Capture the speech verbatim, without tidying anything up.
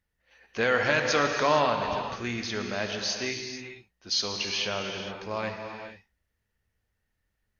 Their heads are gone, if it please your majesty, the soldier shouted in reply.